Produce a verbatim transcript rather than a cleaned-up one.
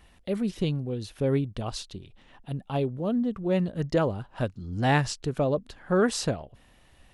Everything was very dusty, and I wondered when Adela had last developed herself.